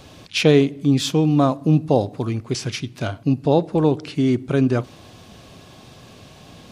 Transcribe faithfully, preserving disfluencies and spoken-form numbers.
C'è insomma un popolo in questa città, un popolo che prende a